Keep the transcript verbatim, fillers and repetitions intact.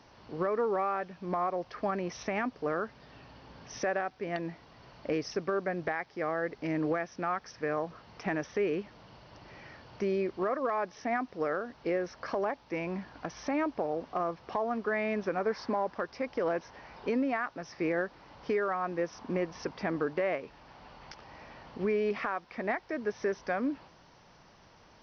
Rotorod Model twenty sampler set up in a suburban backyard in West Knoxville, Tennessee. The Rotorod sampler is collecting a sample of pollen grains and other small particulates in the atmosphere here on this mid-September day. We have connected the system